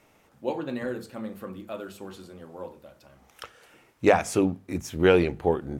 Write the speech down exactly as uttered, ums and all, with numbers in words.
What were the narratives coming from the other sources in your world at that time? Yeah, so it's really important